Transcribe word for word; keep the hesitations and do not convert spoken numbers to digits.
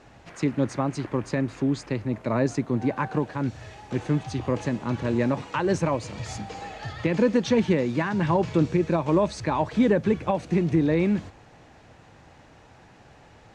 zählt nur zwanzig Prozent, Fußtechnik dreißig und die Akro kann mit fünfzig Prozent Anteil ja noch alles rausreißen. Der dritte Tscheche, Jan Haupt und Petra Holowska, auch hier der Blick auf den Delane.